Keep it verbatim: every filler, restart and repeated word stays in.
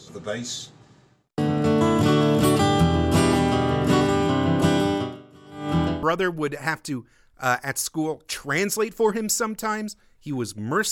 the bass. Brother would have to, uh, at school, translate for him sometimes. He was merciful.